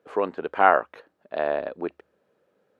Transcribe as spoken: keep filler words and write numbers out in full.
front of the park uh, with